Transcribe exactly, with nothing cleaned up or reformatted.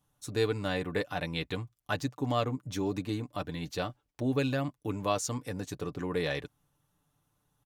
സുദേവൻ നായരുടെ അരങ്ങേറ്റം അജിത് കുമാറും ജ്യോതികയും അഭിനയിച്ച പൂവെല്ലാം ഉൻ വാസം എന്ന ചിത്രത്തിലൂടെയായിരുന്നു.